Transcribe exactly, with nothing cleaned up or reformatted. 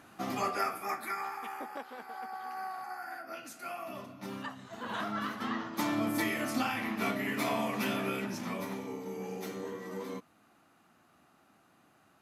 Motherfucker! Evan's Stone! Feels like a ducky on Evan's Stone.